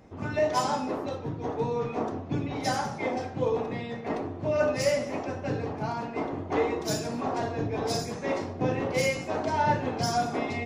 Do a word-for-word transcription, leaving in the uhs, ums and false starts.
आम सबको बोलो, दुनिया के हर कोने में खोले हैं कत्ल खाने, ये धर्म अलग अलग से पर एक कारनामे।